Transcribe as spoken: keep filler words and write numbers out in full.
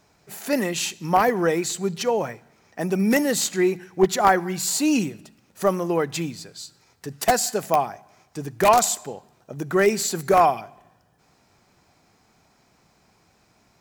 finish my race with joy, and the ministry which I received from the Lord Jesus, to testify to the gospel of the grace of God.